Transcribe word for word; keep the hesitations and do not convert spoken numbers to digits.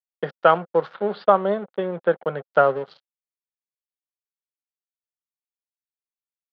están profusamente interconectados.